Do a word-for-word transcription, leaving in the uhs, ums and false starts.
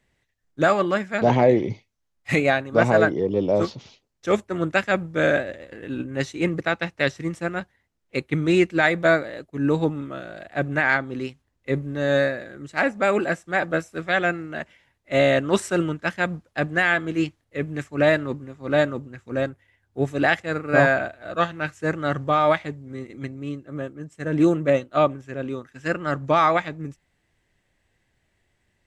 لا والله ده فعلا. حقيقي. يعني ده مثلا حقيقي شفت للأسف. شفت منتخب آه، الناشئين بتاع تحت عشرين سنة، كمية لعيبة كلهم آه، أبناء عاملين. ابن آه، مش عايز بقى أقول أسماء، بس فعلا آه، نص المنتخب أبناء عاملين، ابن فلان وابن فلان وابن فلان. وفي الآخر صح. آه، رحنا خسرنا أربعة واحد من من مين، من من سيراليون باين، اه من سيراليون خسرنا أربعة واحد من